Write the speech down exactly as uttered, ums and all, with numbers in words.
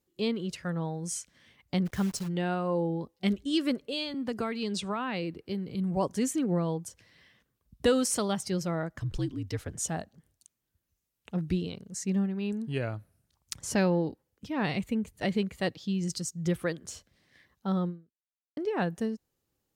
in Eternals and come to know, and even in the Guardians ride in, in Walt Disney World, those Celestials are a completely different set of beings. You know what I mean? Yeah. So yeah, I think I think that he's just different. Um, and yeah, the